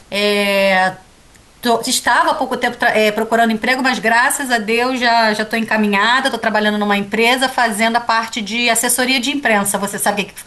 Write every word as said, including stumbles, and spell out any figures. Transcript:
É, tô- estava há pouco tempo tra- é, procurando emprego, mas graças a Deus já já estou encaminhada. Estou trabalhando numa empresa fazendo a parte de assessoria de imprensa. Você sabe o que